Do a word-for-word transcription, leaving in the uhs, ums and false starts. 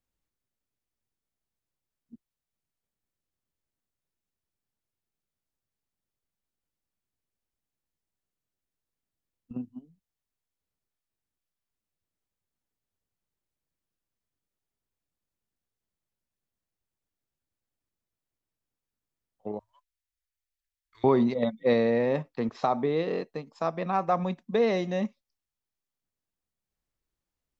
Uhum. Oi, é, é, tem que saber, tem que saber nadar muito bem, né?